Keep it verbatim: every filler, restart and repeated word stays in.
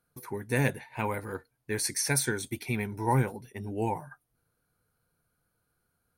Both were dead, however; their successors became embroiled in war.